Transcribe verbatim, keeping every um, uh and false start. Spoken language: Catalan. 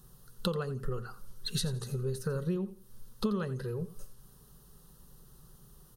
tot l'any plora. Si Sant Silvestre riu, tot l'any riu.